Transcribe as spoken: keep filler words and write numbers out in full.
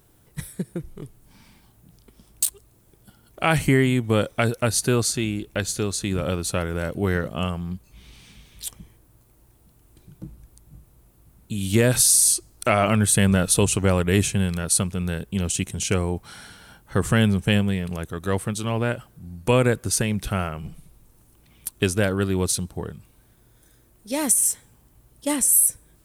I hear you, but I, I still see I still see the other side of that where um yes, I understand that social validation and that's something that, you know, she can show her friends and family and like her girlfriends and all that. But at the same time, is that really what's important? Yes. Yes.